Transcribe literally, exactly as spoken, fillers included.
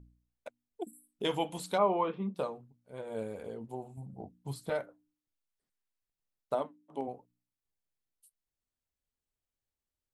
Eu vou buscar hoje, então. É, eu vou, vou buscar. Tá bom.